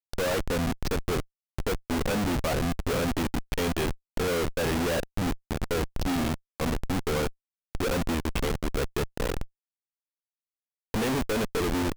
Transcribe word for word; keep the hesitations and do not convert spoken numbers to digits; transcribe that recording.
So I can simply click the undo button to undo the changes, or better yet, use Control T on the keyboard to undo the changes I just made. The main benefit of using